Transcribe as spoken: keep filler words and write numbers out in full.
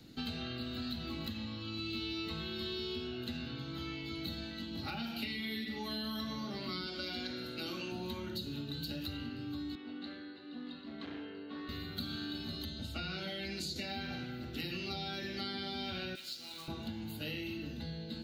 Sky, dim light in my eyes, long faded.